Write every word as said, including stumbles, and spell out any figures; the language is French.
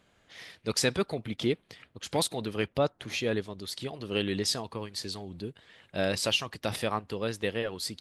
Donc c'est un peu compliqué. Donc je pense qu'on devrait pas toucher à Lewandowski, on devrait le laisser encore une saison ou deux, euh, sachant que tu as Ferran Torres derrière aussi